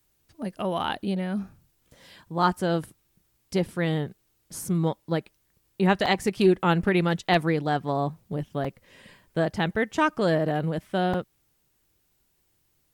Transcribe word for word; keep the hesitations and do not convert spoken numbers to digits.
like a lot, you know? Lots of different small, like you have to execute on pretty much every level with like the tempered chocolate and with the